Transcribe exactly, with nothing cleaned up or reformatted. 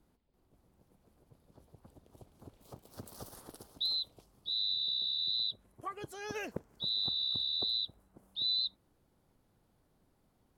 花个子！